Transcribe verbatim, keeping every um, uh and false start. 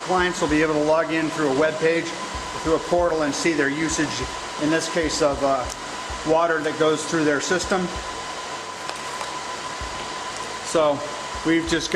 Clients will be able to log in through a web page, through a portal, and see their usage, in this case of uh, water that goes through their system. So we've just got